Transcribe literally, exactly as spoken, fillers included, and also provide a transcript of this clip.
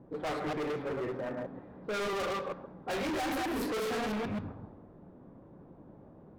responsibility for this. So again, answer this question.